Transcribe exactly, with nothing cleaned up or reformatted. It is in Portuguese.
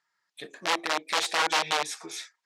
que também tem questão de riscos.